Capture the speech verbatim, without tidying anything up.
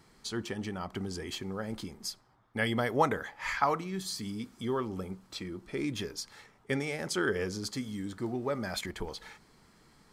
search engine optimization rankings. Now you might wonder, how do you see your link to pages? And the answer is, is to use Google Webmaster Tools.